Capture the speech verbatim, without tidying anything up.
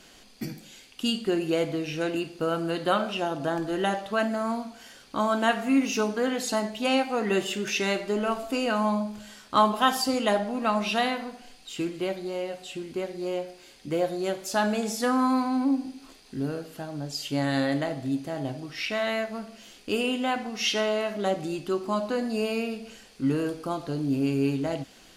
Qui cueillait de jolies pommes dans le jardin de la Toinon, on a vu jour de Saint-Pierre, le sous-chef de l'Orphéon, embrasser la boulangère, sur le derrière, sur le derrière, derrière de sa maison. Le pharmacien l'a dit à la bouchère, et la bouchère l'a dit au cantonnier, le cantonnier l'a dit